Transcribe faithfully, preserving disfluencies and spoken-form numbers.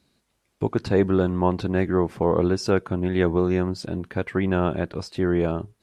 Book a table in Montenegro for Alyssa Cornelia Williams and Katrina at Osteria